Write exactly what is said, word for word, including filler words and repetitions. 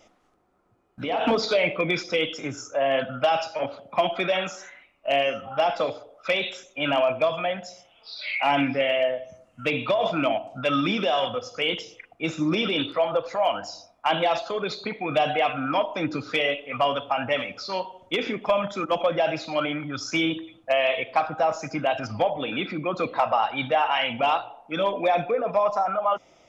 The atmosphere in Kogi State is uh, that of confidence, uh, that of faith in our government, and uh, the governor, the leader of the state, is leading from the front. And he has told his people that they have nothing to fear about the pandemic. So if you come to Lokoja this morning, you see uh, a capital city that is bubbling. If you go to Kaba, Ida, Aingba, you know, we are going about our normal